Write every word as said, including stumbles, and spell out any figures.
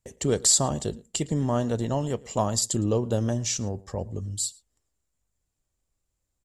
too excited, keep in mind that it only applies to low-dimensional problems.